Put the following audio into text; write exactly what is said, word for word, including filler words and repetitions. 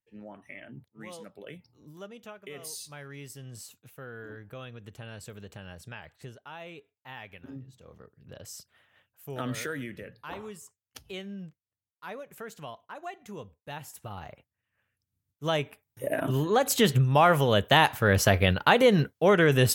in one hand reasonably. Well, let me talk about it's, my reasons for going with the ten S over the ten S Max, because I agonized over this. For I'm sure you did. I was in. I went first of all. I went to a Best Buy. Like, yeah. Let's just marvel at that for a second. I didn't order this